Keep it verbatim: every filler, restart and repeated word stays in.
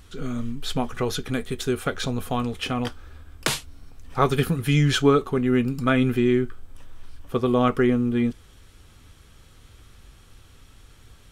um, smart controls are connected to the effects on the final channel, how the different views work when you're in main view for the library and the